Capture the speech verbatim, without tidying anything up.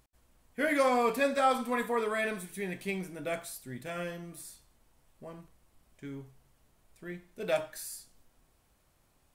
Here we go. ten thousand twenty-four, the randoms between the Kings and the Ducks three times. One, two, three. The Ducks.